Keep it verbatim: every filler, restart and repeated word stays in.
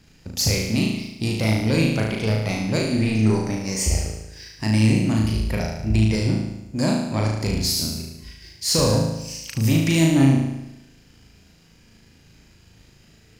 వెబ్సైట్ని ఈ టైంలో ఈ పర్టికులర్ టైంలో వీళ్ళు ఓపెన్ చేశారు అనేది మనకి ఇక్కడ డీటెయిల్గా వాళ్ళకి తెలుస్తుంది. So VPN and